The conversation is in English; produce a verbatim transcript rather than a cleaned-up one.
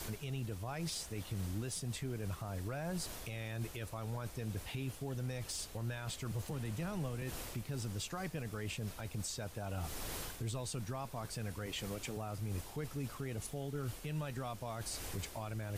on any device. They can listen to it in high res, and if I want them to pay for the mix or master before they download it, because of the Stripe integration, I can set that up. There's also Dropbox integration, which allows me to quickly create a folder in my Dropbox, which automatically